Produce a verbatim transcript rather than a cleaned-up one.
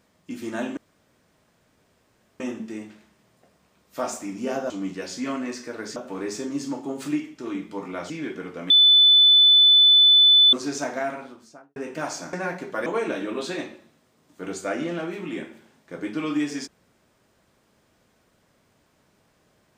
Y finalmente, fastidiada las humillaciones que recibe por ese mismo conflicto y por la vive, pero también entonces Agar sale de casa, que parece novela, yo lo sé, pero está ahí en la Biblia, capítulo dieciséis.